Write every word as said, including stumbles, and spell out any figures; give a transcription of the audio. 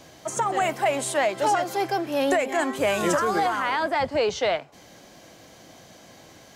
尚未退税，就是退完税更便宜，对，更便宜，退完税还要再退税。